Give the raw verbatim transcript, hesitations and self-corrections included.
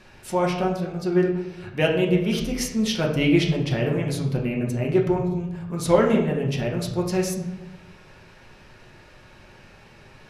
Vorstand, wenn man so will, werden in die wichtigsten strategischen Entscheidungen des Unternehmens eingebunden und sollen in den Entscheidungsprozessen